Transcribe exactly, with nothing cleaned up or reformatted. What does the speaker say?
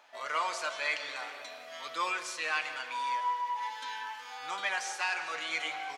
O rosa bella, o dolce anima mia, non me lasciar morire in